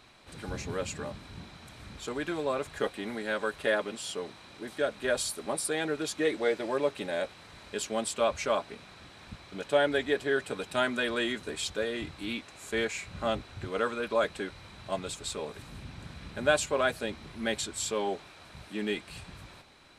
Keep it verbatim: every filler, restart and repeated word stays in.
commercial restaurant. So we do a lot of cooking. We have our cabins, so we've got guests that once they enter this gateway that we're looking at, it's one-stop shopping. From the time they get here to the time they leave, they stay, eat, fish, hunt, do whatever they'd like to on this facility. And that's what I think makes it so unique.